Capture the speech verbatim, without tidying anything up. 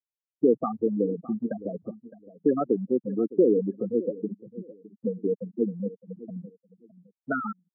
又发生了经济大改革，所以它等于说很多个人的存货转变，美国很多人的存货。那